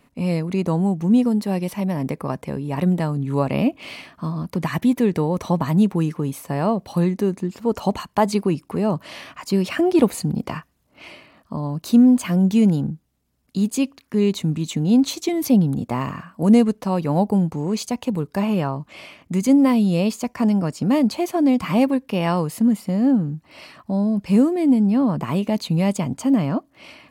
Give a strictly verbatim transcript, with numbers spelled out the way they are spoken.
예, 우리 너무 무미건조하게 살면 안 될 것 같아요. 이 아름다운 유월에. 어, 또 나비들도 더 많이 보이고 있어요. 벌들도 더 바빠지고 있고요. 아주 향기롭습니다. 어, 김장규님. 이직을 준비 중인 취준생입니다. 오늘부터 영어 공부 시작해볼까 해요. 늦은 나이에 시작하는 거지만 최선을 다해볼게요. 웃음 웃음. 어, 배움에는요, 나이가 중요하지 않잖아요.